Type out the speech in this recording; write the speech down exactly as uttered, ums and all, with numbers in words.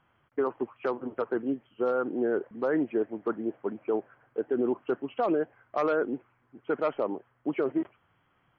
Kierowców chciałbym zapewnić, że będzie w uzgodnieniu z policją ten ruch przepuszczany, ale przepraszam, usiąść